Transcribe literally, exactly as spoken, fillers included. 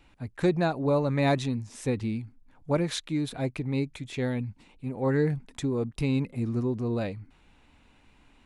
"I could not well imagine," said he, "what excuse I could make to Charon in order to obtain a little delay."